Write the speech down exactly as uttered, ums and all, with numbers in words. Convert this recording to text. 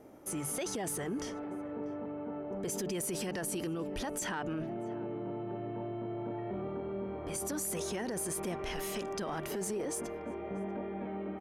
Sie sicher sind? Bist du dir sicher, dass sie genug Platz haben? Bist du sicher, dass es der perfekte Ort für sie ist?